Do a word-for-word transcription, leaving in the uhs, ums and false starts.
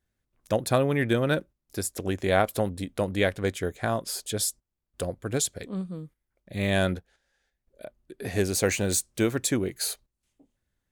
Don't tell me when you're doing it. Just delete the apps. Don't de don't deactivate your accounts. Just don't participate. Mm-hmm. And his assertion is do it for two weeks.